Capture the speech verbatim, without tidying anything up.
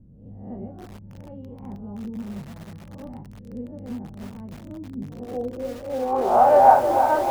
แอบลองดูมันก็แบบเฮ้ยจะเป็นแบบอะไรโอ้โหโอ้โห